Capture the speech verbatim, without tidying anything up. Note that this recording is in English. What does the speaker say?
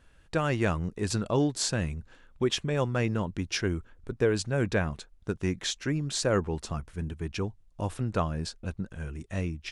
Die young is an old saying which may or may not be true, but there is no doubt that the extreme cerebral type of individual often dies at an early age.